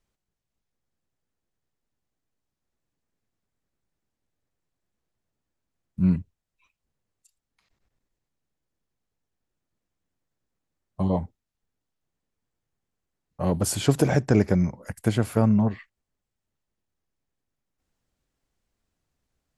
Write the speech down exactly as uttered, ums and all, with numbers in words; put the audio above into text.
امم. اه. اه بس شفت الحتة اللي كان اكتشف فيها النار.